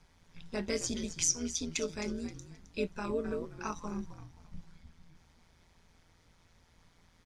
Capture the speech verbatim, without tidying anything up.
La basilique Santi Giovanni e Paolo à Rome.